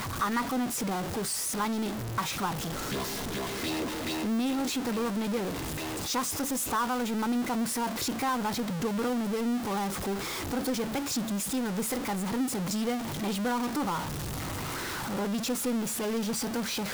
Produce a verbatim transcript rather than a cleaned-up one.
a nakonec si dal kus slaniny a škvarky. Nejhorší to bylo v neděli. Často se stávalo, že maminka musela třikrát vařit dobrou nedělní polévku, protože Petřík ji stihl vysrkat z hrnce dříve, než byla hotová. Rodiče si mysleli, že se to všechno